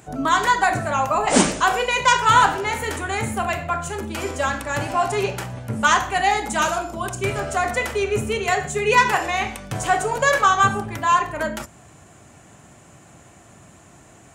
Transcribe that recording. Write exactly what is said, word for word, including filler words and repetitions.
मामला दर्ज कराया गया है। अभिनेता का अभिनय से जुड़े सभी पक्षों की जानकारी हो चाहिए। बात करें जालौन कोच की तो चर्चित टीवी सीरियल चिड़ियाघर में छछूंदर मामा को किरदार कर